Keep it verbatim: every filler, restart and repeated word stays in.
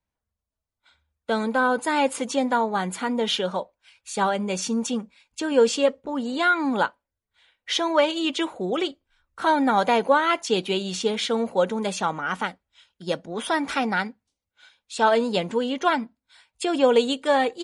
等到再次见到晚餐的时候，肖恩的心境就有些不一样了。身为一只狐狸，靠脑袋瓜解决一些生活中的小麻烦也不算太难。肖恩眼珠一转，就有了一个意